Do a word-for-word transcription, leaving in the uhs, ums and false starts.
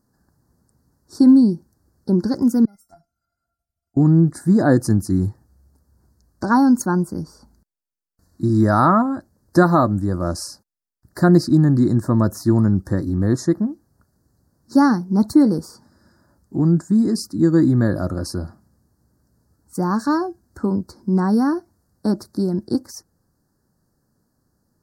Chemie, im dritten Semester. Und wie alt sind Sie? dreiundzwanzig. Ja, da haben wir was. Kann ich Ihnen die Informationen per E-Mail schicken? Ja, natürlich. Und wie ist Ihre E-Mail-Adresse? sarah punkt nayer at g m x